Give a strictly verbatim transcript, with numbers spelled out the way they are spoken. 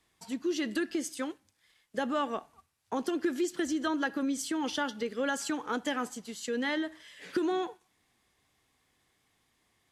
Du coup, j'ai deux questions. D'abord, en tant que vice-président de la commission en charge des relations interinstitutionnelles, comment